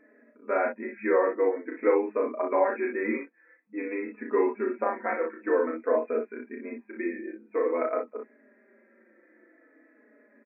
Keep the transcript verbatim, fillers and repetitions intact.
that if you are going to close a, a larger deal, you need to go through some kind of procurement process. It needs to be sort of a, a